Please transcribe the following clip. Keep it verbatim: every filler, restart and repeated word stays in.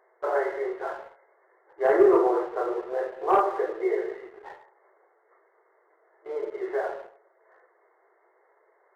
raisilta ja ilmoittanut ne lapsenmielisille. Niin isä,